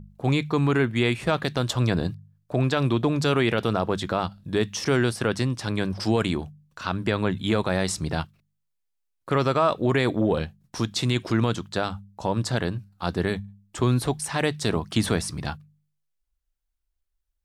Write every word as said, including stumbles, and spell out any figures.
공익근무를 위해 휴학했던 청년은 공장 노동자로 일하던 아버지가 뇌출혈로 쓰러진 작년 구월 이후 간병을 이어가야 했습니다. 그러다가 올해 오월 부친이 굶어 죽자 검찰은 아들을 존속 살해죄로 기소했습니다.